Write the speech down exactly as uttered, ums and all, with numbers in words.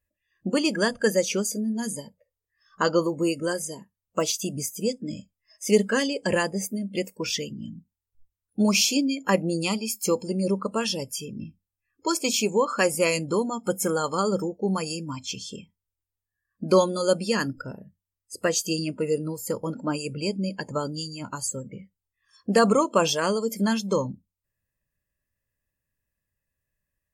были гладко зачесаны назад, а голубые глаза, почти бесцветные, сверкали радостным предвкушением. Мужчины обменялись теплыми рукопожатиями, после чего хозяин дома поцеловал руку моей мачехи. «Домнула Бьянка», — с почтением повернулся он к моей бледной от волнения особе. «Добро пожаловать в наш дом».